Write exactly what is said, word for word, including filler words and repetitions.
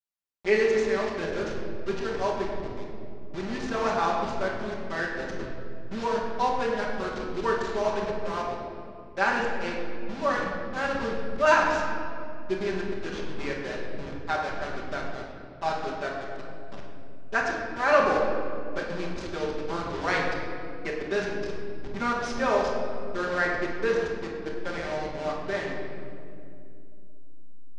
It is a sales business, but you're helping people. When you sell a house, especially in fire testing, you are helping that person. You are solving a problem. That is a, you are incredibly blessed to be in the position to be a vet and have that kind of effect, positive effect. That's incredible, but you need to still earn the right to get the business. If you don't have the skills, you earn the right to get the business, it's depending on a lot of things.